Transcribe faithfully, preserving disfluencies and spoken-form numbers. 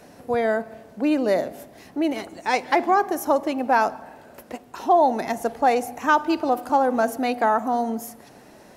where we live. I mean, I, I brought this whole thing about home as a place, how people of color must make our homes